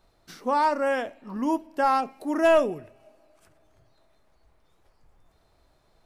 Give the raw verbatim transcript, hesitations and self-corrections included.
Ușoară lupta cu răul.